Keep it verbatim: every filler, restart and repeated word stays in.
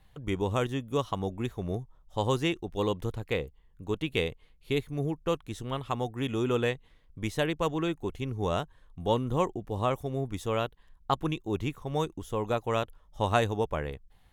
ব্যৱহাৰযোগ্য সামগ্ৰীসমূহ সহজেই উপলব্ধ থাকে, গতিকে শেষ মুহূৰ্তত কিছুমান সামগ্ৰী লৈ ল'লে বিচাৰি পাবলৈ কঠিন হোৱা বন্ধৰ উপহাৰসমূহ বিচৰাত আপুনি অধিক সময় উচৰ্গা কৰাত সহায় হ'ব পাৰে।